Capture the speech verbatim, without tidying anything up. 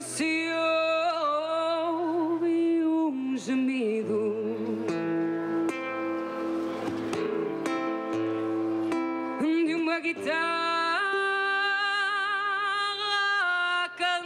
Se ouve um gemido, de uma guitarra